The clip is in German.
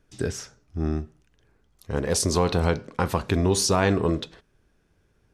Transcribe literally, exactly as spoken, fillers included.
das. Hm. Ja, ein Essen sollte halt einfach Genuss sein und